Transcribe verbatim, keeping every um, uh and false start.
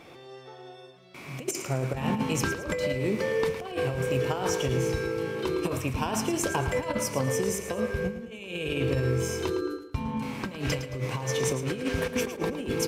This program is brought to you by Healthy Pastures. Healthy Pastures are proud sponsors of Neighbours. Maintain good pastures all year, control weeds.